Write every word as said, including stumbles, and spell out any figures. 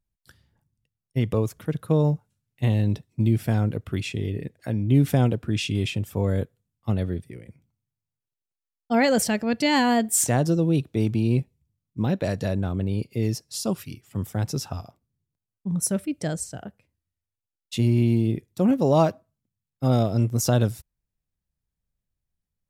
a both critical and newfound appreciated a newfound appreciation for it on every viewing. All right, let's talk about dads. Dads of the week, baby. My bad dad nominee is Sophie from Frances Ha. Well, Sophie does suck. She don't have a lot uh, on the side of